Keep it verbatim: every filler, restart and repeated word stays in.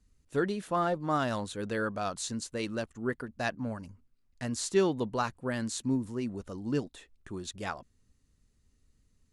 Thirty-five miles or thereabouts since they left Rickert that morning, and still the black ran smoothly with a lilt to his gallop.